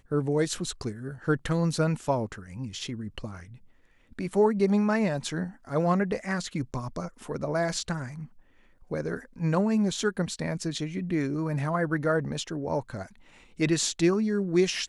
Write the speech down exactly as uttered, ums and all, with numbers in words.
Her voice was clear, her tones unfaltering as she replied, "Before giving my answer, I wanted to ask you, Papa, for the last time, whether, knowing the circumstances as you do and how I regard Mister Walcott, it is still your wish